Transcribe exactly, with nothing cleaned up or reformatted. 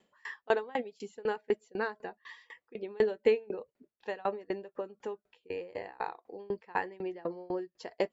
Oramai mi ci sono affezionata, quindi me lo tengo, però mi rendo conto che ah, un cane mi dà molto, cioè è